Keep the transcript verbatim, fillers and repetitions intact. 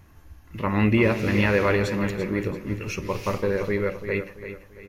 Ramón Díaz venía de varios años de olvido, incluso por parte de River Plate.